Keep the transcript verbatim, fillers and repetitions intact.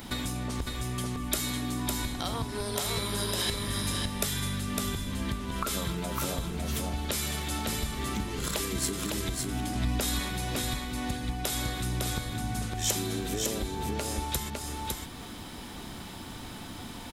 Comme la femme, la femme, résolu, résolu. Je vais, je vais.